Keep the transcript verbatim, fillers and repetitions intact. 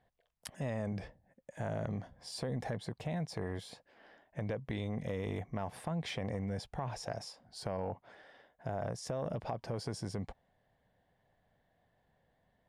And um, certain types of cancers end up being a malfunction in this process. So uh, cell apoptosis is important.